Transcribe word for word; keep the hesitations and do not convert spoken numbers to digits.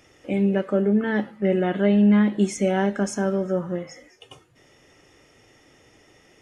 en la columna de la reina y se ha casado dos veces.